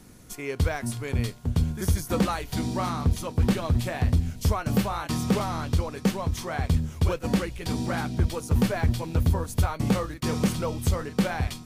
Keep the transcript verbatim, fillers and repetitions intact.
Here back spinning. This is the life and rhymes of a young cat trying to find his grind on a drum track. Whether breaking a rap, it was a fact. From the first time he heard it, there was no turning back.